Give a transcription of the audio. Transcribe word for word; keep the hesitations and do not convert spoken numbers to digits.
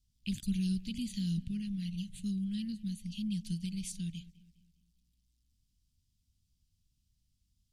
El correo utilizado por Amalia fue uno de los más ingeniosos de la historia.